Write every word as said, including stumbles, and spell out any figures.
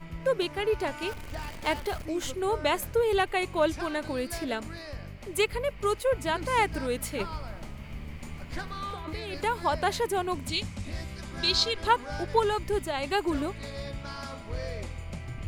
তো বেকারিটাকে একটা উষ্ণ ব্যস্ত এলাকায় কল্পনা করেছিলাম, যেখানে প্রচুর যাতায়াত রয়েছে। তবে এটা হতাশাজনক যে বেশিরভাগ উপলব্ধ জায়গাগুলো